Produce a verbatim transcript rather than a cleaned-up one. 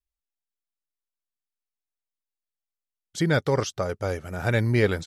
Sinä torstaipäivänä hänen mielensä